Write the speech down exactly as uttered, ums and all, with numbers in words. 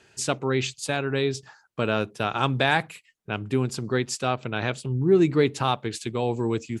Separation Saturdays, but uh, I'm back and I'm doing some great stuff, and I have some really great topics to go over with you.